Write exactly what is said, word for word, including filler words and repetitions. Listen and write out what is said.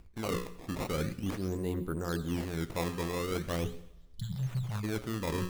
Using the name Bernard User. Bye.